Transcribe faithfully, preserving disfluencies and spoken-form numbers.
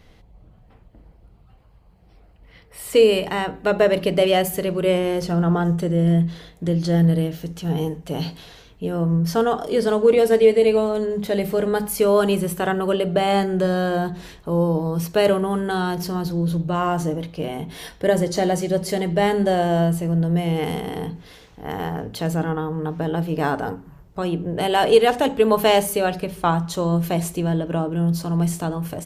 Sì, eh, vabbè, perché devi essere pure, cioè, un amante de- del genere, effettivamente. Io sono, io sono curiosa di vedere con- cioè, le formazioni, se staranno con le band, eh, o spero non, eh, insomma, su, su base, perché però se c'è la situazione band, eh, secondo me, eh, cioè, sarà una, una bella figata. Poi è la- in realtà è il primo festival che faccio, festival proprio, non sono mai stata a un festival.